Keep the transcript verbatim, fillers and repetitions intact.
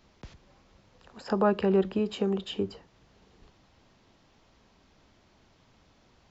у собаки аллергия чем лечить